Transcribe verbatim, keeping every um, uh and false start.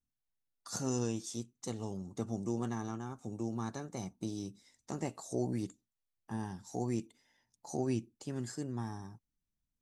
เคยคิดจะลงแต่ผมดูมานานแล้วนะผมดูมาตั้งแต่ปีตั้งแต่โควิดอ่าโควิดโควิดที่มันขึ้นมา